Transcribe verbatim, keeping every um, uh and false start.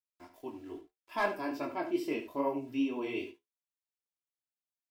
คุณลูกผ่านการสัมภาษณ์พิเศษของ วี โอ เอ